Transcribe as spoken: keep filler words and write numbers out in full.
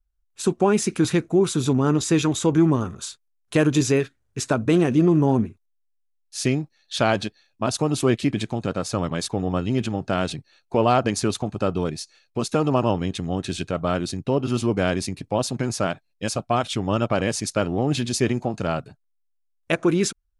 Supõe-se que os recursos humanos sejam sobre-humanos. Quero dizer, está bem ali no nome. Sim, Chad, mas quando sua equipe de contratação é mais como uma linha de montagem, colada em seus computadores, postando manualmente montes de trabalhos em todos os lugares em que possam pensar, essa parte humana parece estar longe de ser encontrada. É por isso